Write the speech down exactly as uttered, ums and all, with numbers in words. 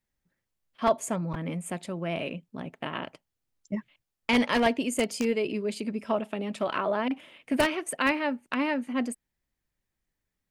help someone in such a way like that. Yeah. And I like that you said too, that you wish you could be called a financial ally. Cause I have, I have, I have had to